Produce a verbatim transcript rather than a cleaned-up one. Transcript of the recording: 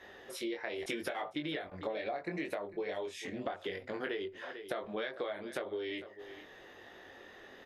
似係召集呢啲人過嚟啦，跟住就會有選拔嘅，咁佢哋就每一個人就會